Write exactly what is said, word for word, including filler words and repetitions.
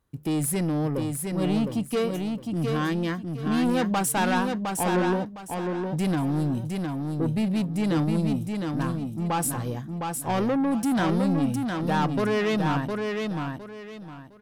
ezinụlọ nwere ikike nha anya n'ihe gbasara ọlụlụ di na nwunye obibi di na nwunye na mgbasa ya ọlụlụ di na nwunye ga-abụrịrị ma